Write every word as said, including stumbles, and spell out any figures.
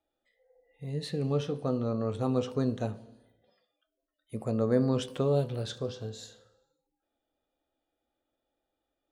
Es hermoso cuando nos damos cuenta y cuando vemos todas las cosas